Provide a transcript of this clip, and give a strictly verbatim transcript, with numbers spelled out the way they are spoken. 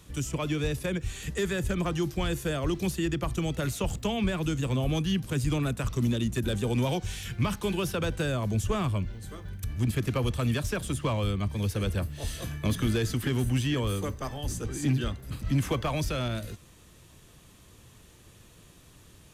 sur Radio V F M et V F M radio point F R. Le conseiller départemental sortant, maire de Vire-Normandie, président de l'intercommunalité de la Vire-au-Noireau, Marc-André Sabater. Bonsoir. Bonsoir. Vous ne fêtez pas votre anniversaire ce soir, euh, Marc-André Sabater. Non, parce que vous avez soufflé vos bougies. Euh, une fois par an, ça c'est une, bien. Une fois par an, ça...